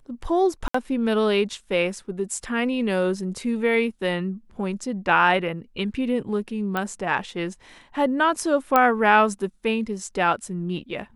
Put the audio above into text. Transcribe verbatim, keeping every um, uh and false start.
The pole's puffy middle-aged face, with its tiny nose and two very thin, pointed, dyed, and impudent-looking mustaches, had not so far roused the faintest doubts in Mitya.